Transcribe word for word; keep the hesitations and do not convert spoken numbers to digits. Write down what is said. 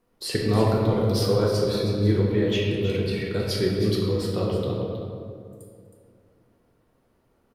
Сигнал, который посылается всему миру при очевидной ратификации Римского статута.